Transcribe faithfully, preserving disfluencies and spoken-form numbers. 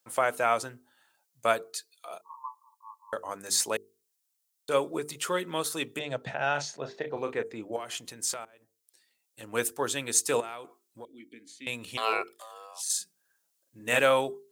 five thousand, but uh, on this slate. So with Detroit mostly being a pass, let's take a look at the Washington side. And with Porzingis still out, what we've been seeing here, Neto